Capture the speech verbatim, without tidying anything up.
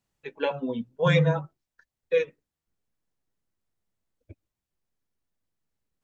película muy buena. Eh,